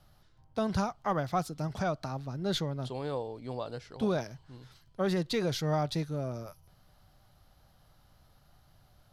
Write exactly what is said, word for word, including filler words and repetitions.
当他二百发子弹快要打完的时候呢，总有用完的时候。对，嗯，而且这个时候啊，这个